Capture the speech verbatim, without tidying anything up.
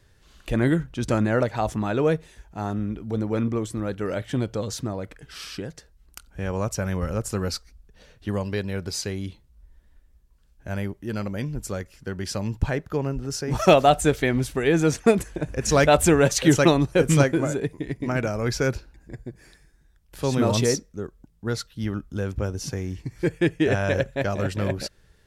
Kinniger, just down there, like half a mile away, and when the wind blows in the right direction, it does smell like shit. Yeah, well, that's anywhere. That's the risk you run being near the sea. Any, you know what I mean? It's like there'd be some pipe going into the sea. Well, that's a famous phrase, isn't it? It's like that's a rescue run. Like, it's like my, my dad always said. Fool me once. Shade. The risk you live by the sea yeah. uh, gathers no